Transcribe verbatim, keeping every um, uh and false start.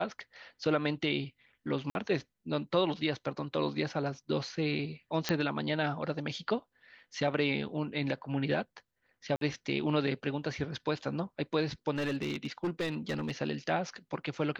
Ask, solamente los martes, no, todos los días, perdón, todos los días a las doce once de la mañana, hora de México, se abre un, en la comunidad, se abre este, uno de preguntas y respuestas, ¿no? Ahí puedes poner el de disculpen, ya no me sale el task, ¿por qué fue lo que